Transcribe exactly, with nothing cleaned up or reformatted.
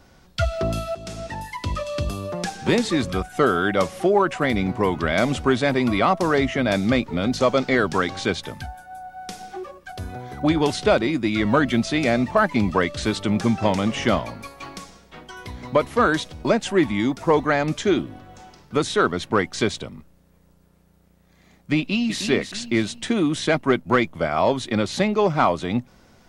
This is the third of four training programs presenting the operation and maintenance of an air brake system. We will study the emergency and parking brake system components shown. But first, let's review Program two, the service brake system. The E six is two separate brake valves in a single housing